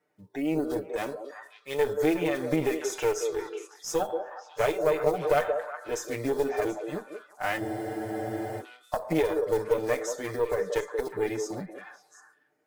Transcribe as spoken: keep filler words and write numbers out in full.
deal with them in a very ambidextrous way. So guys, I hope that this video will help you, and appear with the next video of adjective very soon.